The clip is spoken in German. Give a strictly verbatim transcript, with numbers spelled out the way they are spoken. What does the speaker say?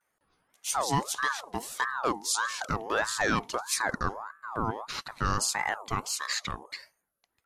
Zusätzlich befindet sich an der Seite zur Rückenlehne der Seitenzustand.